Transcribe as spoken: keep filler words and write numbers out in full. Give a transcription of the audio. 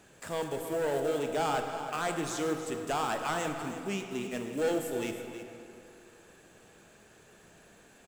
come before a holy God, I deserve to die. I am completely and woefully